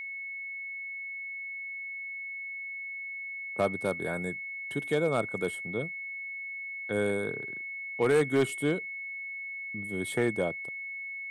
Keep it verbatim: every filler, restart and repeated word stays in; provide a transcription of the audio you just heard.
Tabii tabii, yani Türkiye'den arkadaşımdı. Ee, Oraya göçtü. Şeydi hatta.